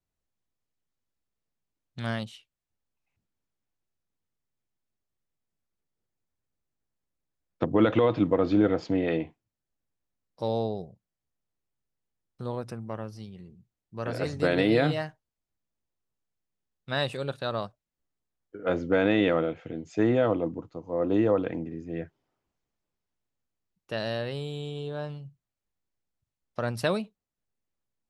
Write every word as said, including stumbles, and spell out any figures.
ماشي. طب بقول لك لغة البرازيل الرسمية ايه؟ اوه. لغة البرازيل. البرازيل دي اللي الاسبانية. هي. ماشي، قول لي اختيارات. الاسبانية ولا الفرنسية ولا البرتغالية ولا الانجليزية؟ تقريبا فرنساوي.